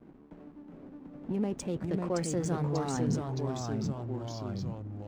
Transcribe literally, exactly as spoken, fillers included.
You may take the courses online.